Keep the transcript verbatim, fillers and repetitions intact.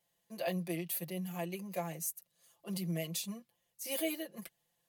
und ein Bild für den Heiligen Geist. Und die Menschen, sie redeten